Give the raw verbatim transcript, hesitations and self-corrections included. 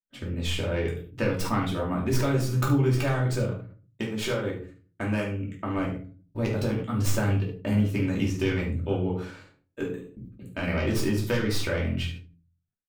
in this show, there were times where I'm like, this guy is the coolest character in the show, and then I'm like, wait, I don't understand anything that he's doing, or uh, anyway, it's it's very strange.